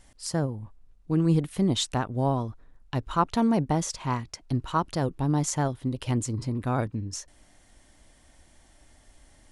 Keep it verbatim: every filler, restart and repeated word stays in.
So, when we had finished that wall, I popped on my best hat and popped out by myself into Kensington Gardens.